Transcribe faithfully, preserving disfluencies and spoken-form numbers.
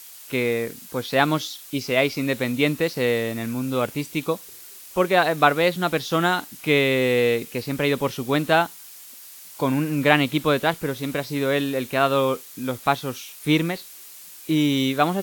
que pues seamos y seáis independientes en el mundo artístico, porque Barbé es una persona que, que siempre ha ido por su cuenta, con un gran equipo detrás, pero siempre ha sido él el que ha dado los pasos firmes. Y vamos a